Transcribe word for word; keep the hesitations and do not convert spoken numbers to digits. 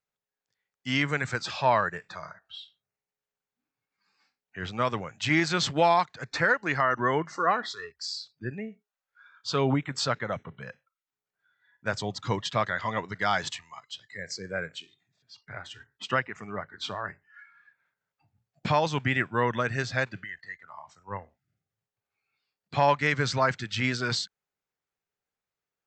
even if it's hard at times. Here's another one. Jesus walked a terribly hard road for our sakes, didn't he? So we could suck it up a bit. That's old coach talk. I hung out with the guys too much. I can't say that in G. Pastor, strike it from the record. Sorry. Paul's obedient road led his head to being taken off in Rome. Paul gave his life to Jesus.